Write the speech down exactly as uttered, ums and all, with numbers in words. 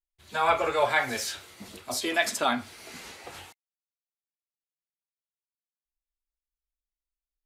Now I've got to go hang this. I'll see you next time.